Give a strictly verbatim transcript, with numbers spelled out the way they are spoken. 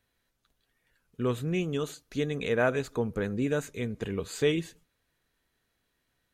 Los niños tienen edades comprendidas entre los seis